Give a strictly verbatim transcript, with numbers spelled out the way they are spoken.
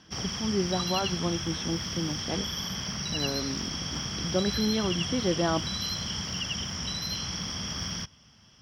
Ce sont des arrois devant les fonctions exponentielles. Euh, dans mes souvenirs au lycée, j'avais un